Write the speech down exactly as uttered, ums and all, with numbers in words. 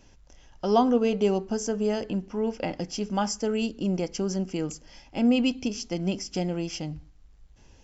Along the way they will persevere, improve and achieve mastery in their chosen fields, and maybe teach the next generation.